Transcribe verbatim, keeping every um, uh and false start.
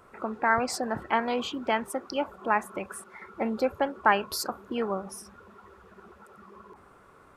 Comparison of energy density of plastics and different types of fuels.